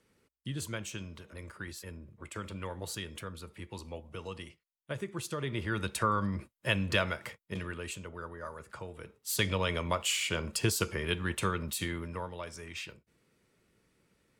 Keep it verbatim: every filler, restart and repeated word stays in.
You just mentioned an increase in return to normalcy in terms of people's mobility. I think we're starting to hear the term endemic in relation to where we are with COVID, signaling a much anticipated return to normalization.